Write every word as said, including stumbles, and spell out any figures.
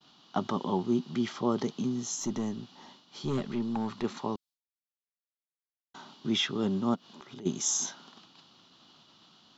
About a week before the incident, he had removed the faulty which were not placed.